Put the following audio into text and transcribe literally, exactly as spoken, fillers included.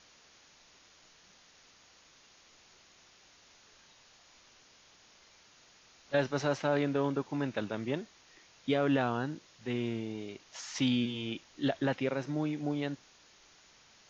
La vez pasada estaba viendo un documental también y hablaban de si la, la Tierra es muy, muy